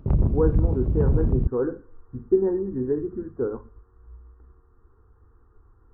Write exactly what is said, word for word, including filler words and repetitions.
boisement de terres agricoles qui pénalise les agriculteurs.